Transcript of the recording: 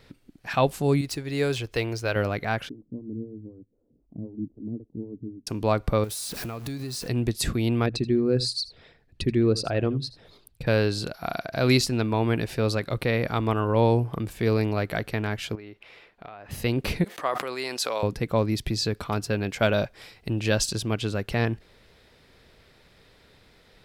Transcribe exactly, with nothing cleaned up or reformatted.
helpful YouTube videos or things that are like actually informative, or I'll read some articles, or read some blog posts, and I'll do this in between my to-do lists, to-do list items, because uh, at least in the moment, it feels like, okay, I'm on a roll. I'm feeling like I can actually uh, think properly, and so I'll take all these pieces of content and try to ingest as much as I can.